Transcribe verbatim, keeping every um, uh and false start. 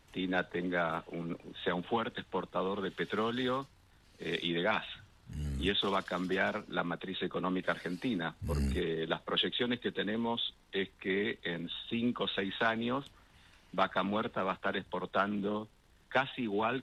Argentina tenga un, sea un fuerte exportador de petróleo eh, y de gas. Mm. Y eso va a cambiar la matriz económica argentina, porque mm. las proyecciones que tenemos es que en cinco o seis años Vaca Muerta va a estar exportando casi igual